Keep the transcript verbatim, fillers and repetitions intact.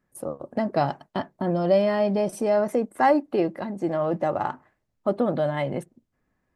そう、なんか、あ、あの恋愛で幸せいっぱいっていう感じの歌はほとんどないです。